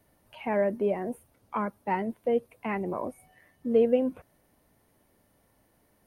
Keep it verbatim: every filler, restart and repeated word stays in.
Caridians are benthic animals, living